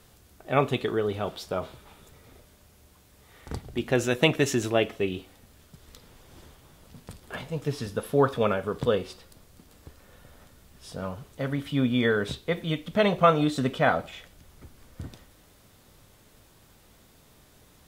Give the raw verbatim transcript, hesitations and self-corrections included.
I don't think it really helps though, because I think this is like the, I think this is the fourth one I've replaced. So every few years, if you, depending upon the use of the couch.